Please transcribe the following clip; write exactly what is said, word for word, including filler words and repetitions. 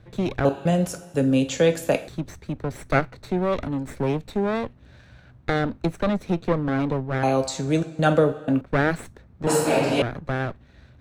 key elements of the matrix that keeps people stuck to it and enslaved to it, um, it's going to take your mind a while to really, number one, grasp this idea that